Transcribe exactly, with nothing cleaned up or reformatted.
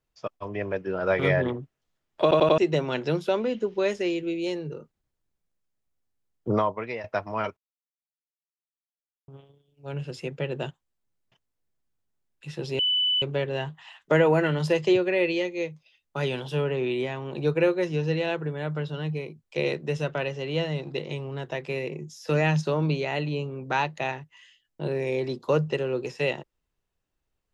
zombie en vez de un ataque uh-huh. aéreo. O si te muerde un zombie, tú puedes seguir viviendo. No, porque ya estás muerto. Bueno, eso sí es verdad. Eso sí es verdad. Pero bueno, no sé, es que yo creería que ay, yo no sobreviviría. Un... Yo creo que yo sería la primera persona que, que desaparecería de, de, en un ataque, sea zombie, alien, vaca, eh, helicóptero, lo que sea.